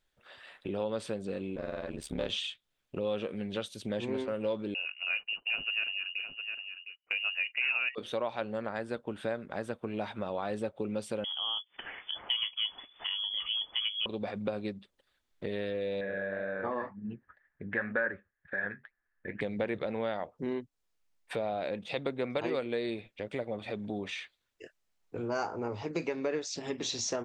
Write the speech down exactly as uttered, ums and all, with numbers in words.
اللي هو مثلا زي ال- السماش، اللي هو ج- من جاست سماش مثلا، امم. اللي هو بال... بصراحة ان انا عايز اكل، فاهم، عايز اكل لحمة او عايز اكل مثلا، برضه بحبها جدا. اه. إيه، الجمبري، فاهم، الجمبري بانواعه. امم. فبتحب الجمبري ايوه. ولا ايه؟ شكلك ما بتحبوش. لا، انا بحب الجمبري بس ما بحبش السمك.